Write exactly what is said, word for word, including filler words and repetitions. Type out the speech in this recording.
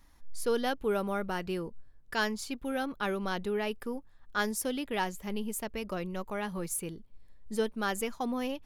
চোলাপুৰমৰ বাদেও কাঞ্চীপুৰম আৰু মাদুৰাইকো আঞ্চলিক ৰাজধানী হিচাপে গণ্য কৰা হৈছিল, য'ত মাজে সময়ে